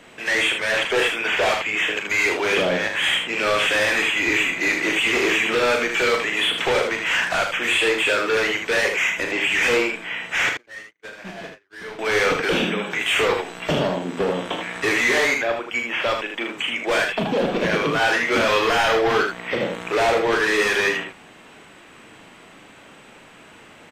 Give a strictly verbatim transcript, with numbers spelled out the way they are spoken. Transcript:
the nation, man, especially in the Southeast and the Midwest, right. man. You know what I'm saying? If you if you if you if you love me, Pimp, and you support me, I appreciate you. I love you back. And if you hate, man, you better hide it real well, cause it's gonna be trouble. Oh, bro. If you hate, I'm gonna give you something to do. Keep watching. You have a lot of, you gonna have a lot of work, a lot of work ahead of you.